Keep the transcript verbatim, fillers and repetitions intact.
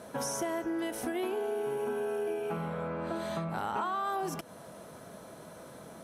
Set me free.